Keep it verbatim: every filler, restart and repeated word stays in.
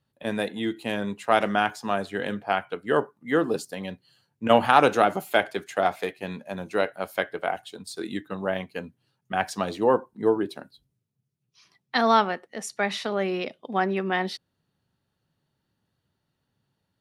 and that you can try to maximize your impact of your, your listing and know how to drive effective traffic and, and direct effective action so that you can rank and maximize your, your returns. I love it, especially when you mentioned